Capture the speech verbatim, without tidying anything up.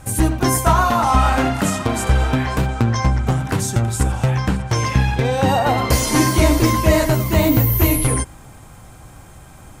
Superstar. I'm a superstar. Yeah. You can be better than you think you